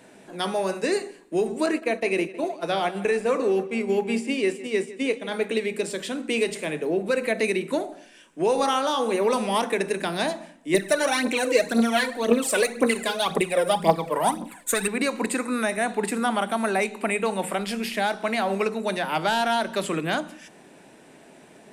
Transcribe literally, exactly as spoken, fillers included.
நம்ம வந்து ஒவ்வொரு கேட்டகரிக்கும், அதாவது unreserved, OP, OBC, SC, ST, economically weaker section, pH candidate, ஒவ்வொரு கேட்டகரிக்கும் ஓவராலாக அவங்க எவ்வளோ மார்க் எடுத்திருக்காங்க, எத்தனை ரேங்க்லேருந்து எத்தனை ரேங்க் வரலும் செலக்ட் பண்ணியிருக்காங்க அப்படிங்கிறதான் பார்க்க போகிறோம். ஸோ இந்த வீடியோ பிடிச்சிருக்குன்னு நினைக்கிறேன். பிடிச்சிருந்தா மறக்காமல் லைக் பண்ணிவிட்டு உங்கள் ஃப்ரெண்ட்ஸுக்கு ஷேர் பண்ணி அவங்களுக்கும் கொஞ்சம் அவேராக இருக்க சொல்லுங்கள்.